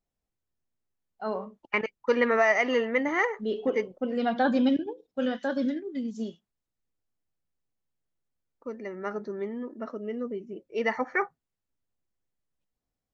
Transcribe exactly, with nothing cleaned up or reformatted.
اه. يعني كل ما بقلل منها بي- كل بتد... كل ما بتاخدي منه كل ما بتاخدي منه بيزيد. كل ما باخده منه باخد منه بيزيد. ايه ده، حفرة؟